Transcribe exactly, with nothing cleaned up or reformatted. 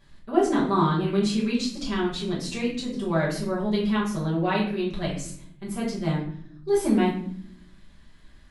It was not long, and when she reached the town, she went straight to the dwarfs, who were holding council in a wide green place, and said to them, "Listen, my